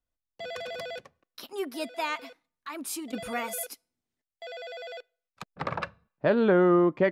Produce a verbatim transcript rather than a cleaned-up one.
Can you get that? I'm too depressed. Hello, can